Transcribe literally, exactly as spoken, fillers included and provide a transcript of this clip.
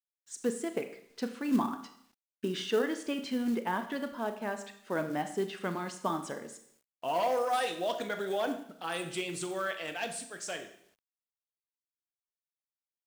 specific to Fremont. Be sure to stay tuned after the podcast for a message from our sponsors. All right, welcome everyone. I am James Orr, and I'm super excited